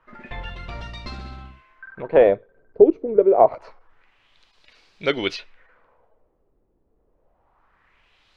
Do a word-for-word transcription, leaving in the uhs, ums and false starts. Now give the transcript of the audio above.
Okay. Todsprung Level acht. Na gut.